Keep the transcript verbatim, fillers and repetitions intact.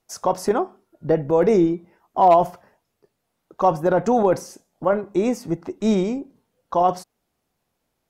corpse, you know, dead body of corpse. There are two words. One is with E, corpse.